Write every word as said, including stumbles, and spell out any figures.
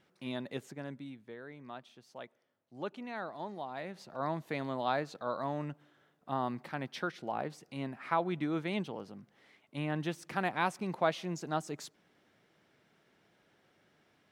And it's going to be very much just like looking at our own lives, our own family lives, our own um, kind of church lives, and how we do evangelism. And just kind of asking questions and us explaining